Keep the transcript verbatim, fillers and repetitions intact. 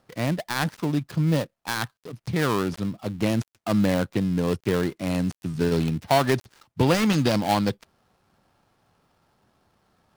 and actually commit acts of terrorism against American military and civilian targets, blaming them on the